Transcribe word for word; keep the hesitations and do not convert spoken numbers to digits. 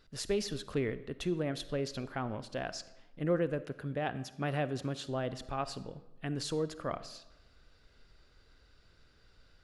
The space was cleared, the two lamps placed on Cromwell's desk, in order that the combatants might have as much light as possible, and the swords crossed.